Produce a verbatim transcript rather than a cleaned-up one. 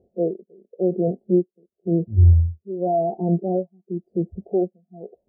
the, the audience used to, who were um, very happy to support and help